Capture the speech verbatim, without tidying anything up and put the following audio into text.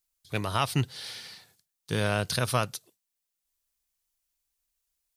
Bremerhaven. Der Treffer hat